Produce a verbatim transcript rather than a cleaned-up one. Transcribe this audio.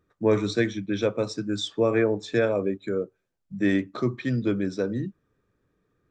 Moi, je sais que j'ai déjà passé des soirées entières avec euh, des copines de mes amis.